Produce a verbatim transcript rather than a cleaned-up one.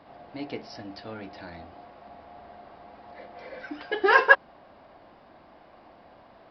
Make it Suntory time.